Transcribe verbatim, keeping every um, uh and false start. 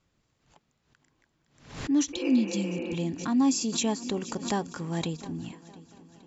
ну что мне делать блин она сейчас только так говорит мне